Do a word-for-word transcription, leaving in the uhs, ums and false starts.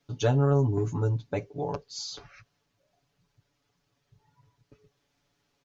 A general movement backwards.